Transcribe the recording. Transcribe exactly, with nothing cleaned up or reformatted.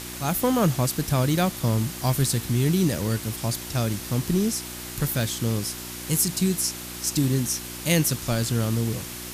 Platform on Hospitality dot com offers a community network of hospitality companies, professionals, institutes, students, and suppliers around the world.